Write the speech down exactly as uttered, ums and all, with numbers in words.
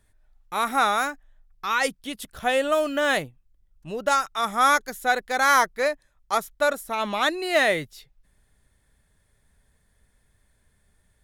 अहाँ आइ किछु खयलहुँ नहि मुदा अहाँक शर्कराक स्तर सामान्य अछि!